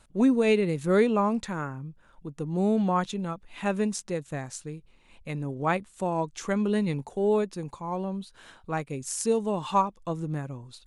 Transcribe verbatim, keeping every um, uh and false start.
We waited a very long time, with the moon marching up heaven steadfastly, and the white fog trembling in chords and columns like a silver harp of the meadows.